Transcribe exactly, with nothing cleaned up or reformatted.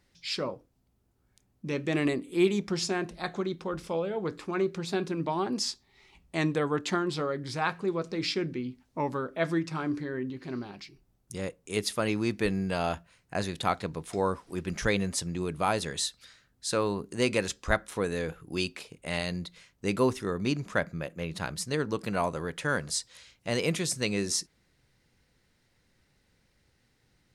show. They've been in an eighty percent equity portfolio with twenty percent in bonds, and their returns are exactly what they should be over every time period you can imagine. Yeah, it's funny. We've been, uh, as we've talked about before, we've been training some new advisors. So they get us prepped for the week, and they go through our meeting prep many times, and they're looking at all the returns. And the interesting thing is,